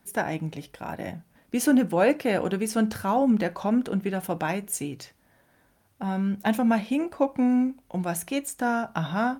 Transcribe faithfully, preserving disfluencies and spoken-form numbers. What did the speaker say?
ist da eigentlich gerade? Wie so eine Wolke oder wie so ein Traum, der kommt und wieder vorbeizieht. Ähm, einfach mal hingucken, um was geht's da? Aha,